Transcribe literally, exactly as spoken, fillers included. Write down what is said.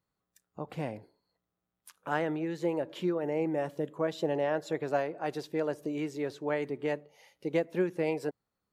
Okay. I am using a Q and A method, question and answer, because I, I just feel it's the easiest way to get to get through things. And